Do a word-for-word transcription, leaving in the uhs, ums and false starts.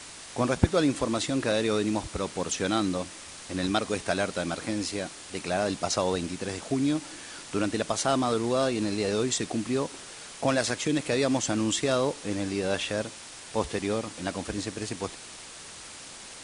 Con respecto a la información que a diario venimos proporcionando en el marco de esta alerta de emergencia declarada el pasado veintitrés de junio, durante la pasada madrugada y en el día de hoy se cumplió con las acciones que habíamos anunciado en el día de ayer, posterior, en la conferencia de prensa.